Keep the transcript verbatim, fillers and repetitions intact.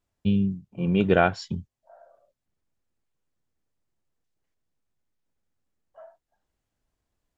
em, em migrar, sim.